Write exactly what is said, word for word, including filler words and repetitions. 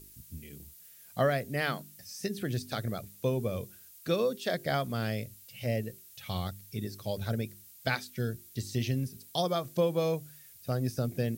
new. All right, now, since we're just talking about Fobo, go check out my TED Talk. It is called How to Make Faster Decisions. It's all about Fobo, telling you something